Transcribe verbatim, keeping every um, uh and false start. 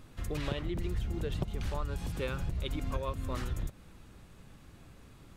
Und mein Lieblingsschuh, der steht hier vorne, das ist der Eddy Power von